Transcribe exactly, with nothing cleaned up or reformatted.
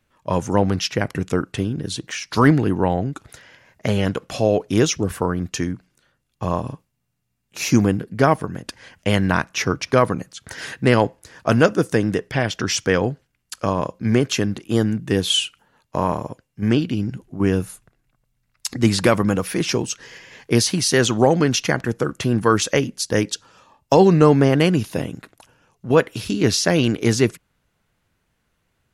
of Romans chapter thirteen is extremely wrong, and Paul is referring to uh, human government and not church governance. Now, another thing that Pastor Spell uh, mentioned in this uh, meeting with these government officials is he says Romans chapter thirteen verse eight states, "Owe no man anything." What he is saying is if